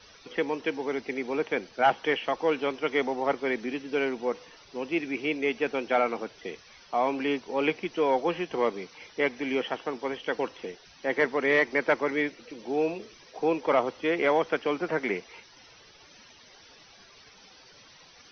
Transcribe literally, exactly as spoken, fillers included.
মন্তব্য করে তিনি বলেছেন, রাষ্ট্রের সকল যন্ত্রকে ব্যবহার করে বিরোধী দলের উপর নজিরবিহীন নির্যাতন চালানো হচ্ছে। আওয়ামী লীগ অলিখিত অঘোষিতভাবে একদলীয় শাসন প্রতিষ্ঠা করছে। একের পর এক নেতাকর্মীর গুম খুন করা হচ্ছে। এই অবস্থা চলতে থাকলে